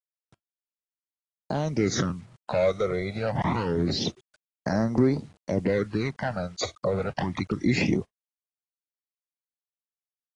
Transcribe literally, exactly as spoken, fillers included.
Anderson called the radio hosts angry about their comments over a political issue.